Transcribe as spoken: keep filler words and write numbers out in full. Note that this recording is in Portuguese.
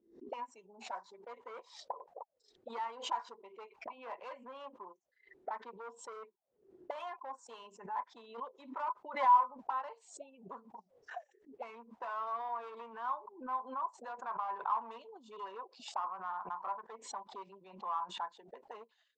tem sido no chat G P T. E aí o chat G P T cria exemplos para que você tenha consciência daquilo e procure algo parecido. Então, ele não, não, não se deu trabalho, ao menos de ler o que estava na, na própria petição que ele inventou lá no chat G P T,